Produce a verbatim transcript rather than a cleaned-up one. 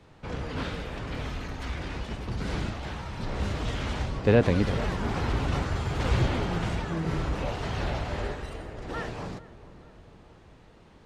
等一下，等一等。